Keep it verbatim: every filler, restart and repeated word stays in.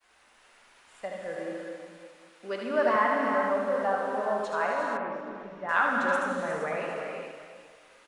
said Herbie. Would you have had me remember that little child who was looking down just in my way?